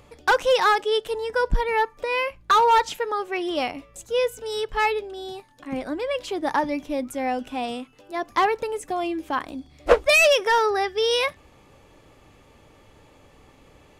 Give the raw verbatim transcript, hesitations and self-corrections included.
Okay, Augie, can you go put her up there? I'll watch from over here. Excuse me, pardon me. Alright, let me make sure the other kids are okay. Yep, everything is going fine. There you go, Livy!